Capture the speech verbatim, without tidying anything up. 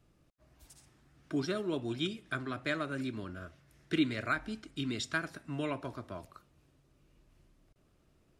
Poseu-lo a bullir amb la pela de llimona, primer ràpid i més tard molt a poc a poc.